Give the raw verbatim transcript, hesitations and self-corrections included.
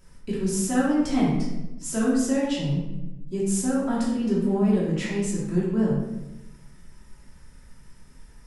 It was so intent, so searching, yet so utterly devoid of a trace of goodwill.